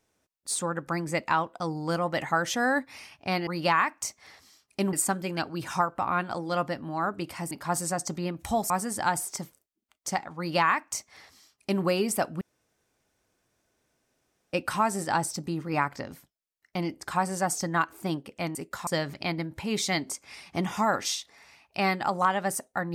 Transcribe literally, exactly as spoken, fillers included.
sort of brings it out a little bit harsher and react. And it's something that we harp on a little bit more because it causes us to be impulsive, causes us to, to react in ways that we, it causes us to be reactive, and it causes us to not think, and it's impulsive and impatient and harsh. And a lot of us are